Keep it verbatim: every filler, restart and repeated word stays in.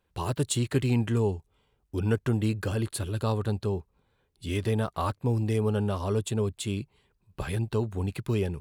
పాత చీకటి ఇంట్లో ఉన్నట్టుండి గాలి చల్లగా అవటంతో ఏదైనా ఆత్మ ఉందేమోనన్న ఆలోచన వచ్చి భయంతో వణికిపోయాను.